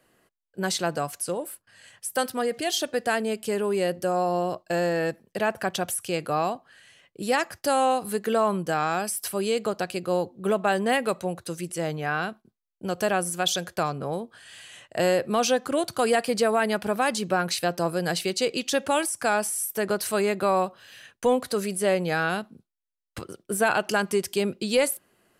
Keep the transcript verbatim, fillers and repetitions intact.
naśladowców. Stąd moje pierwsze pytanie kieruję do y, Radka Czapskiego. Jak to wygląda z twojego takiego globalnego punktu widzenia, no teraz z Waszyngtonu? Może krótko, jakie działania prowadzi Bank Światowy na świecie i czy Polska z tego twojego punktu widzenia za Atlantykiem jest